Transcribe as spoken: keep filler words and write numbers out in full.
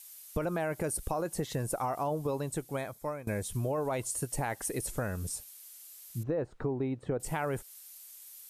But America's politicians are unwilling to grant foreigners more rights to tax its firms. This could lead to a tariff